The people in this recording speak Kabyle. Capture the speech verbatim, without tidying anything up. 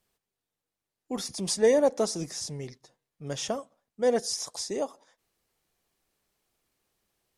Ur tettmeslay ara aṭas deg tesmilt, maca mi ara tt-steqsiɣ